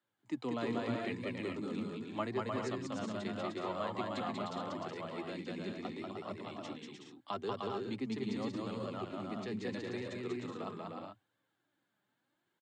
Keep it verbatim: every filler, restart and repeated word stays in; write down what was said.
ആയിരത്തി തൊള്ളായിരത്തി എൺപത്തിയൊൻപതിൽ മണിരത്നം സംവിധാനം ചെയ്ത റൊമാന്റിക് അത് മികച്ച വിനോദ മികച്ച ജനപ്രിയ ചിത്രത്തിലുള്ള